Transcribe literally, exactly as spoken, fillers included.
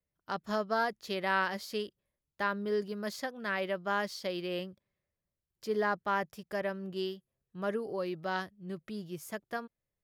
ꯑꯐꯕ ꯆꯦꯔꯥ ꯑꯁꯤ ꯇꯥꯃꯤꯜꯒꯤ ꯃꯁꯛ ꯅꯥꯏꯔꯕ ꯁꯩꯔꯦꯡ ꯆꯤꯂꯄꯊꯤꯀꯔꯝꯒꯤ ꯃꯔꯨꯑꯣꯏꯕ ꯅꯨꯄꯤꯒꯤ ꯁꯛꯇꯝ